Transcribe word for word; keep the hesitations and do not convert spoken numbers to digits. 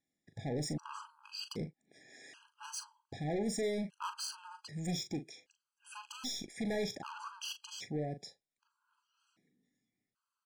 Pause. Pause, wichtig. Vielleicht auch ein Stichwort.